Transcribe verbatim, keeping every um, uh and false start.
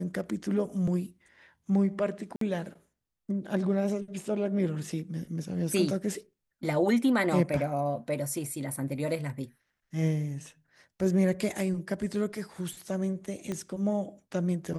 un capítulo muy, muy particular. ¿Alguna vez has visto Black Mirror? Sí, me, me habías contado Sí, que sí. la última no, Epa, pero, pero sí, sí, las anteriores las vi. es. Pues mira que hay un capítulo que justamente es como, también te